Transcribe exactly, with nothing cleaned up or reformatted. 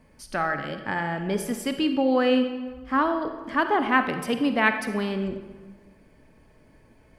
started. Uh, Mississippi Boy, how how'd that happen? Take me back to when